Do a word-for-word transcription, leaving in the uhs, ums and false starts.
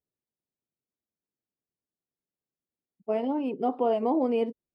Bueno, y nos podemos unir